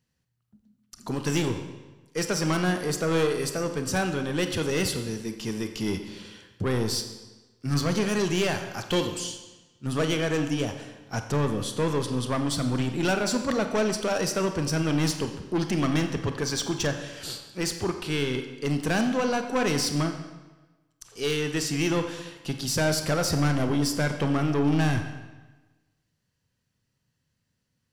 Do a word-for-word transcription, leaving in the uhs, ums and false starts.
como te digo, esta semana he estado, he estado pensando en el hecho de eso, de, de, que, de que, pues, nos va a llegar el día a todos, nos va a llegar el día a todos, todos nos vamos a morir. Y la razón por la cual he estado pensando en esto últimamente, Podcast Escucha, es porque entrando a la cuaresma, he decidido que quizás cada semana voy a estar tomando una